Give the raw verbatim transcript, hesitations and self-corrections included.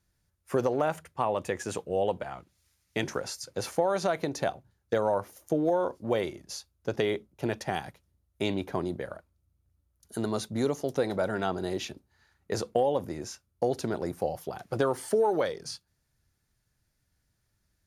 For the left, politics is all about interests. As far as I can tell, there are four ways that they can attack Amy Coney Barrett. And the most beautiful thing about her nomination is all of these ultimately fall flat. But there are four ways.